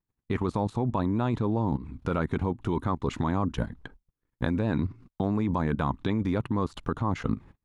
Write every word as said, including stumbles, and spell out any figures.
It was also by night alone that I could hope to accomplish my object, and then only by adopting the utmost precaution